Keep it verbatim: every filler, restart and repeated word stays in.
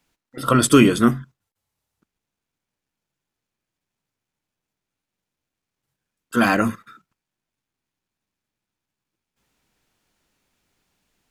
Pues con los tuyos, ¿no? Claro.